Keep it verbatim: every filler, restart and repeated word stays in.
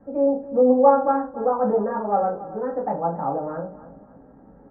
จริงมึงมึงว่างปะมึงว่างมาเดือนหน้าประมาณวันน่าจะแต่งวันเสาร์เลยมั้ง